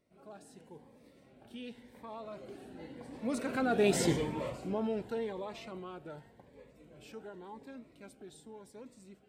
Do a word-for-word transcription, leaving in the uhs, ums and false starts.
Clássico que fala música canadense, uma montanha lá chamada Sugar Mountain, que as pessoas antes de